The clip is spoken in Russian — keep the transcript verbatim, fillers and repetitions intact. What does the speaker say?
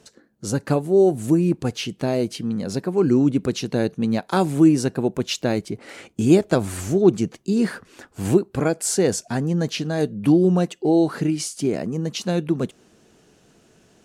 за кого вы почитаете меня, за кого люди почитают меня, а вы за кого почитаете. И это вводит их в процесс. Они начинают думать о Христе, они начинают думать,